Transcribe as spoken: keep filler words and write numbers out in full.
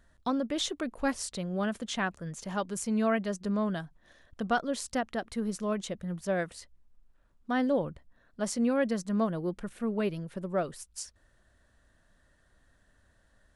On the bishop requesting one of the chaplains to help the Signora Desdemona, the butler stepped up to his lordship and observed, "My lord, La Signora Desdemona will prefer waiting for the roasts."